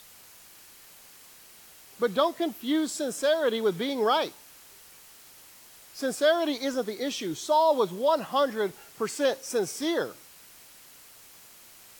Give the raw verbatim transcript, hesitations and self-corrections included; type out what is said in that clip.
But don't confuse sincerity with being right. Sincerity isn't the issue. Saul was one hundred percent sincere.